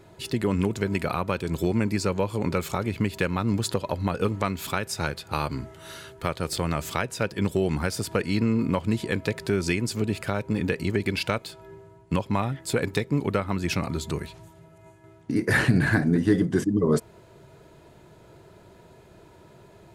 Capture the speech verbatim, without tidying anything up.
wichtige und notwendige Arbeit in Rom in dieser Woche. Und dann frage ich mich, der Mann muss doch auch mal irgendwann Freizeit haben. Pater Zollner, Freizeit in Rom. Heißt das bei Ihnen noch nicht entdeckte Sehenswürdigkeiten in der ewigen Stadt nochmal zu entdecken oder haben Sie schon alles durch? Nein, hier gibt es immer was